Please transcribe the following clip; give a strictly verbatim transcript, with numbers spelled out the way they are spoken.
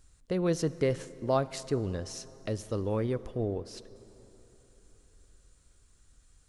There was a death-like stillness as the lawyer paused.